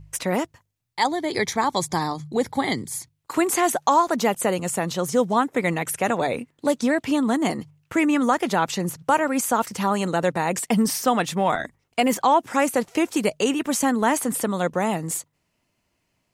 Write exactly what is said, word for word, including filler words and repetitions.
Trip? Elevate your travel style with Quince. Quince has all the jet-setting essentials you'll want for your next getaway, like European linen, premium luggage options, buttery soft Italian leather bags, and so much more. And is all priced at fifty to eighty percent less than similar brands.